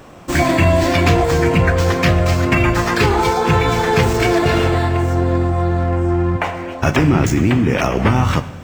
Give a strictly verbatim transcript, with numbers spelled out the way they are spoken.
אתם מאזינים לארבע